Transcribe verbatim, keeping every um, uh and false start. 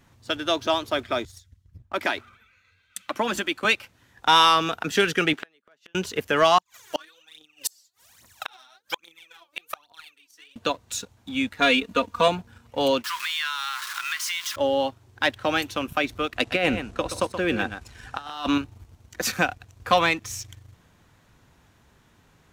so the dogs aren't so close. Okay, I promise it'll be quick. Um, I'm sure there's going to be plenty of questions. If there are, by all means, uh, drop me an email, info at I M D C dot U K dot com, or drop me uh, a message, or add comments on Facebook. Again, Again got to stop, stop doing, doing that. that. Um, comments.